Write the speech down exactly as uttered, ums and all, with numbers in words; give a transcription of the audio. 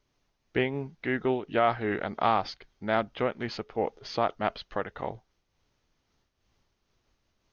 Bing, Google, Yahoo and Ask now jointly support the Sitemaps protocol.